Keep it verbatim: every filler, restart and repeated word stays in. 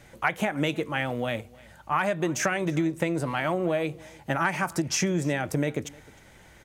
I can't make it my own way. I have been trying to do things in my own way, and I have to choose now to make a